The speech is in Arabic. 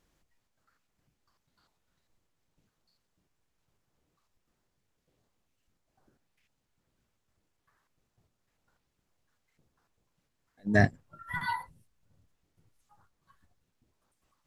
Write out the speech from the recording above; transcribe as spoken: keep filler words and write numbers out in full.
أنا